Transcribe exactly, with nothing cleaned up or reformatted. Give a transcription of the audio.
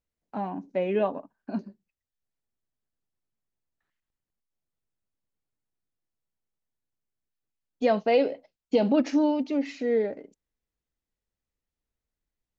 嗯，肥肉。减肥减不出就是